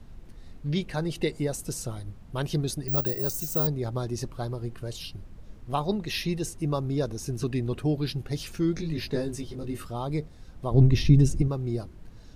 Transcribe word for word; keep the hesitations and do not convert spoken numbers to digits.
Wie kann ich der Erste sein? Manche müssen immer der Erste sein, die haben halt diese Primary Question. Warum geschieht es immer mehr? Das sind so die notorischen Pechvögel, die stellen sich immer die Frage, warum geschieht es immer mehr?